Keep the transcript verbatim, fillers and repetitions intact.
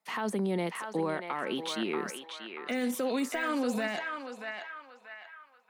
housing units, housing or, units R H Us. or R H Us. And so what we found was that, was that